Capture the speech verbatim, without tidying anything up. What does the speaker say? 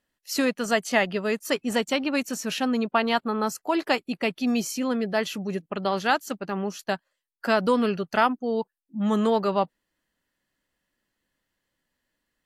все это затягивается, и затягивается совершенно непонятно насколько и какими силами дальше будет продолжаться, потому что к Дональду Трампу много вопросов.